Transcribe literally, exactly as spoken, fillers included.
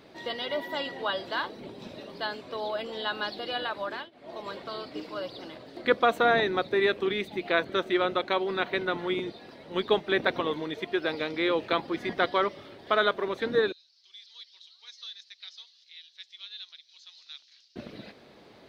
tener esa igualdad tanto en la materia laboral como en todo tipo de género. ¿Qué pasa en materia turística? Estás llevando a cabo una agenda muy, muy completa con los municipios de Angangueo, Ocampo y Zitácuaro para la promoción del